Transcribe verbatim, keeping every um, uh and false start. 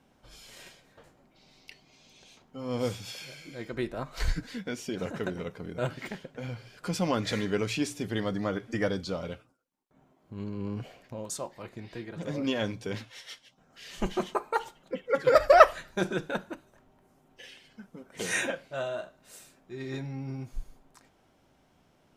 Uh, L'hai capita? Eh sì, l'ho capito, l'ho capito. Ok. Eh, cosa mangiano i velocisti prima di, mare- di gareggiare? Mm, non lo so, qualche Eh, integratore. Niente. Ok. Eh, ehm,